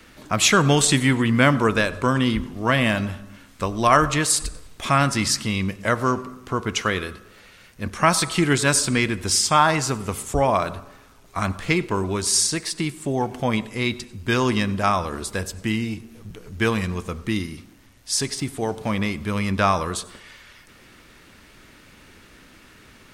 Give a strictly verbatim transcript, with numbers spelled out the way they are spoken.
I'm sure most of you remember that Bernie ran the largest Ponzi scheme ever perpetrated. And prosecutors estimated the size of the fraud on paper was sixty-four point eight billion dollars. That's B, billion with a B. sixty-four point eight billion dollars.